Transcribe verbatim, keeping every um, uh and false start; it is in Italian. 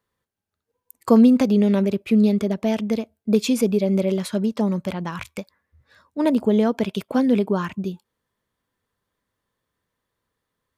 Convinta di non avere più niente da perdere, decise di rendere la sua vita un'opera d'arte. Una di quelle opere che quando le guardi